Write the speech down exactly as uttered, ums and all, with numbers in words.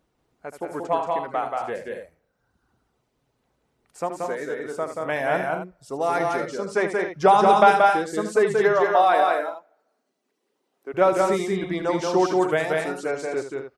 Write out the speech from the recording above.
That's what we're talking about today. Some say that the Son of Man is Elijah. Some say John the Baptist. Some say Jeremiah. There does seem to be no shortage of answers as to